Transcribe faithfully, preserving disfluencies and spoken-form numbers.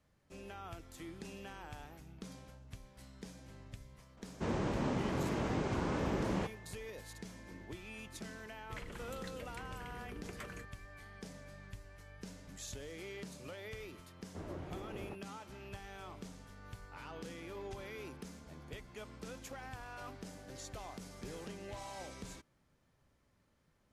Not tonight. It exists when we turn out the light. You say it's late, honey, not now. I'll lay awake and pick up the trowel and start building walls.